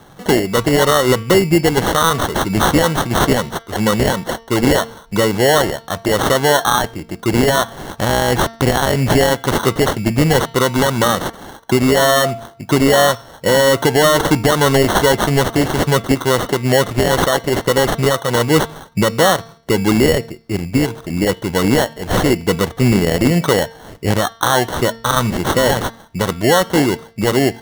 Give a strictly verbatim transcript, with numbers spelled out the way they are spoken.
Tai, bet tai yra labai didelis šansas visiems, visiems žmonėms, kurie galvoja apie savo ateitį, kurie e, sprendžia kažkokias vidinės problemas, kurie, kurie e, kovoja su demonais, atsineštais iš mokyklos, kad mokytoja sakė, iš tavęs nieko nebus. Dabar tobulėti ir dirbti Lietuvoje ir šiaip dabartinėje rinkoje yra aukso amžius. Darbuotojų, gerų